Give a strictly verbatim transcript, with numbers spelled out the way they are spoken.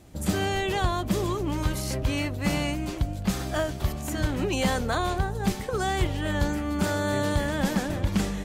Sıra bulmuş gibi öptüm yanaklarını.